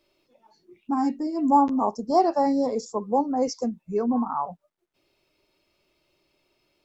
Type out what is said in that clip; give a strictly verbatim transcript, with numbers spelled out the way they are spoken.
Mei in pear moannen altogether wenje is foar guon minsken hiel normaal.